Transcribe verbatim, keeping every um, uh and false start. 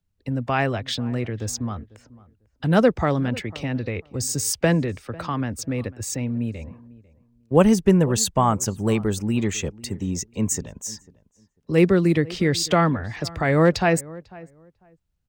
in the by-election later this month. Another parliamentary candidate was suspended for comments made at the same meeting. What has been the response of Labour's leadership to these incidents? Labour leader Keir Starmer has prioritized